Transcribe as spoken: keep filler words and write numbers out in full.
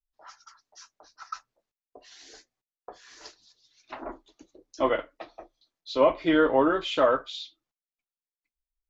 Okay, so up here, order of sharps,